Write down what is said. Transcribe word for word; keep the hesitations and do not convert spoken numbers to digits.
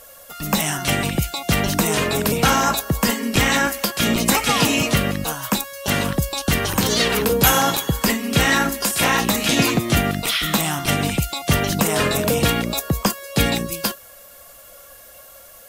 Up and down, baby. Up and down, baby. Up and down. Can you take the heat? Uh, uh, up and down. Got the heat. Up and down, baby. Up and down, baby.